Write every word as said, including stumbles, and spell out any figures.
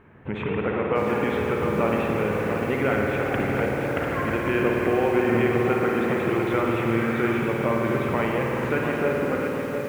Myśmy tak naprawdę pierwszy set oddaliśmy, nie grając w siatkę i dopiero w połowie drugiego seta gdzieś tam się rozgrzaliśmy, zaczęliśmy naprawdę grać fajnie. Trzeci set tak